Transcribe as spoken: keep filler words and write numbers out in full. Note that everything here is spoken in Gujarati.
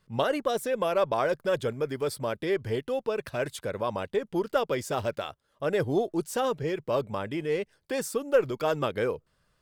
મારી પાસે મારા બાળકના જન્મદિવસ માટે ભેટો પર ખર્ચ કરવા માટે પૂરતા પૈસા હતા અને હું ઉત્સાહભેર પગ માંડીને તે સુંદર દુકાનમાં ગયો.